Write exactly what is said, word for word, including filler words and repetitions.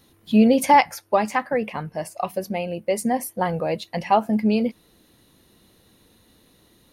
Unitec's Waitakere campus offers mainly business, language, and health and community